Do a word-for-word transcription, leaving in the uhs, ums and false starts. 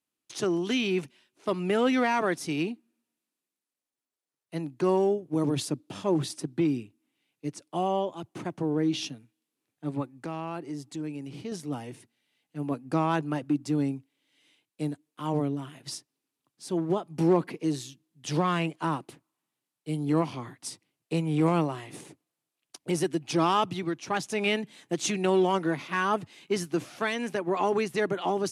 to leave familiarity and go where we're supposed to be. It's all a preparation of what God is doing in his life and what God might be doing in our lives. So what brook is drying up in your heart, in your life? Is it the job you were trusting in that you no longer have? Is it the friends that were always there but all of a